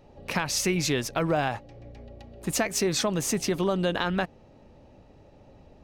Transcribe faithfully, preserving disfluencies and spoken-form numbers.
Cash seizures are rare. Detectives from the City of London and Met